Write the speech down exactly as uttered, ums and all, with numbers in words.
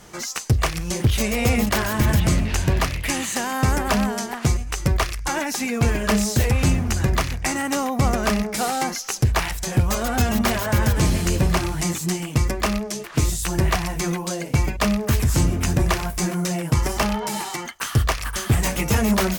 And you can't hide, 'cause I, I see we're the same, and I know what it costs after one night. You don't even know his name, you just wanna have your way. I can see you coming off the rails, and I can tell you one